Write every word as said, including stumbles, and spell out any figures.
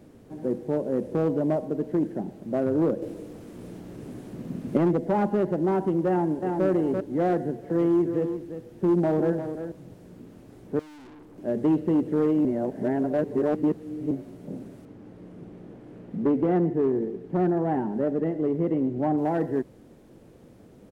They, pull, they pulled them up by the tree trunk, by the wood. In the process of knocking down thirty yards of trees, this two motor, uh, D C three, you know, brand of it, began to turn around, evidently hitting one larger